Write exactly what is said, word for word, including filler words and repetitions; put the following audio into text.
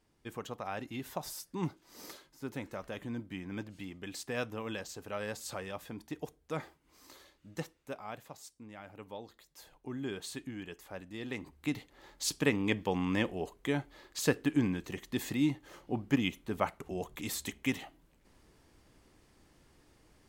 vi fortsatt er i fasten, så tenkte jeg at jeg kunne begynne med et bibelsted og lese fra Jesaja femtiåtte. Dette er fasten jeg har valgt, å løse urettferdige lenker, sprenge båndene i åket, sette undertrykte fri og bryte hvert åk i stykker.